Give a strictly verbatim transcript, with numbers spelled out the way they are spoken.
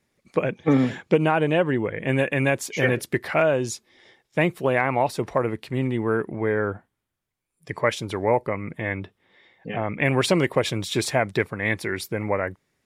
but mm. but not in every way. And that, and that's sure. and it's because thankfully I'm also part of a community where where the questions are welcome, and yeah. um, and where some of the questions just have different answers than what I